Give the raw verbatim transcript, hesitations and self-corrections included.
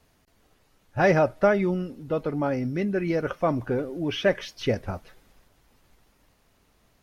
Hy hat tajûn dat er mei in minderjierrich famke oer seks chat hat.